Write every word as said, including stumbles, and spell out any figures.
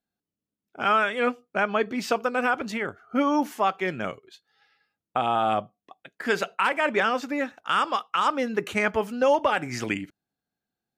Uh, you know, that might be something that happens here. Who fucking knows? Uh, because I got to be honest with you, I'm I'm in the camp of nobody's leaving.